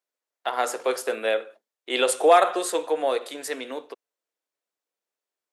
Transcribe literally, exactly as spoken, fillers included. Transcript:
Ajá, se puede extender. Y los cuartos son como de quince minutos.